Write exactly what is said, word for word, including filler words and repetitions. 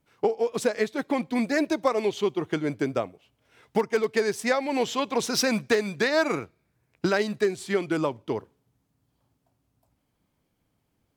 O, o, o sea, esto es contundente para nosotros que lo entendamos. Porque lo que deseamos nosotros es entender la intención del autor.